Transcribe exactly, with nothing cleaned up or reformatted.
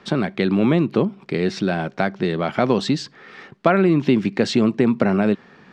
en aquel momento, que es la T A C de baja dosis, para la identificación temprana del